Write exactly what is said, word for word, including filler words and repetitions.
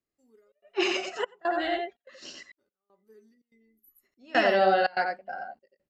Esattamente. No, bellissimo. Io ero la grande.